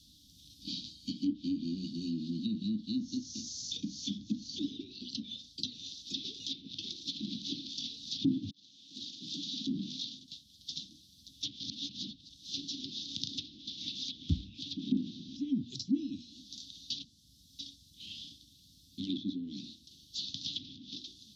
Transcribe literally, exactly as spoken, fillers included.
it's me. Marty, she's all right.